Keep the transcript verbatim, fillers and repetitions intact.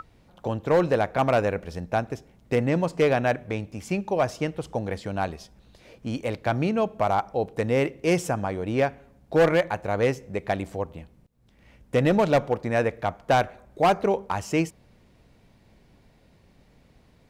control de la Cámara de Representantes, tenemos que ganar veinticinco asientos congresionales. Y el camino para obtener esa mayoría corre a través de California. Tenemos la oportunidad de captar cuatro a seis